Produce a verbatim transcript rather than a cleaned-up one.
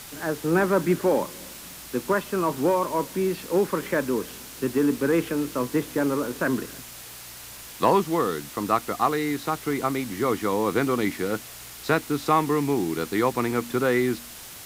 As never before, the question of war or peace overshadows the deliberations of this General Assembly. Those words from Doctor Ali Satri Amid Jojo of Indonesia set the somber mood at the opening of today's